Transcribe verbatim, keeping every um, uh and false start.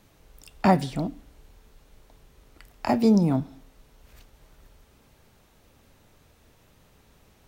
avion, Avignon.